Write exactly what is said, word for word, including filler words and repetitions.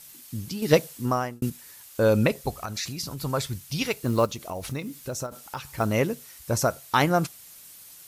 direkt mein äh, MacBook anschließen und zum Beispiel direkt in Logic aufnehmen. Das hat acht Kanäle, das hat einwandfrei